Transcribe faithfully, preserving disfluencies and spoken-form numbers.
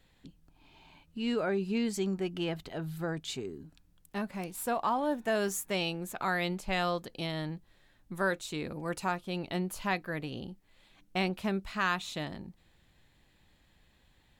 You are using the gift of virtue. Okay, so all of those things are entailed in virtue. We're talking integrity and compassion.